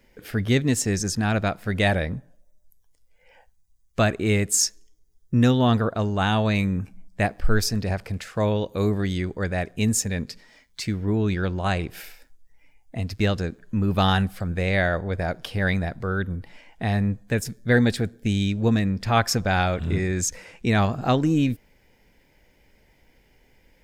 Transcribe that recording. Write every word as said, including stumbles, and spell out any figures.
forgiveness is, is not about forgetting, but it's no longer allowing that person to have control over you or that incident to rule your life, and to be able to move on from there without carrying that burden. And that's very much what the woman talks about mm. is, you know, I'll leave